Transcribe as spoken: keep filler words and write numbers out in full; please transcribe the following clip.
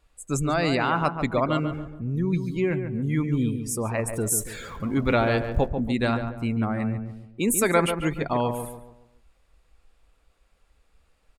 Das neue Jahr hat begonnen, New Year, New Me, so heißt es. Und überall poppen wieder die neuen Instagram-Sprüche auf.